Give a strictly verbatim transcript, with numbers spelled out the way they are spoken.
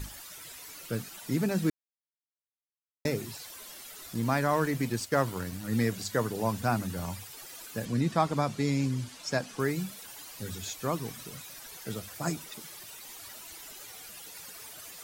But even as we days, you might already be discovering, or you may have discovered a long time ago, that when you talk about being set free, there's a struggle to it. There's a fight to it.